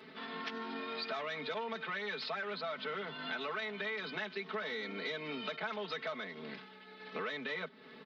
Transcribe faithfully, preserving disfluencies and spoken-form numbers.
Starring Joel McCrea as Cyrus Archer and Lorraine Day as Nancy Crane in The Camels Are Coming. Lorraine Day